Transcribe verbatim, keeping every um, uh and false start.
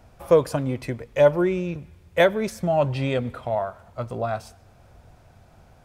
Folks on YouTube, every every small G M car of the last